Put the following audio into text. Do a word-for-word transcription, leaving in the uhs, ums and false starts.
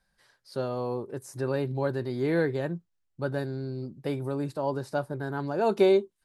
So it's delayed more than a year again. But then they released all this stuff, and then I'm like, okay,